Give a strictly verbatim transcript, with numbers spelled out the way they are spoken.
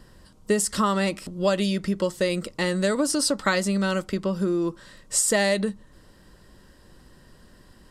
this comic, what do you people think? And there was a surprising amount of people who said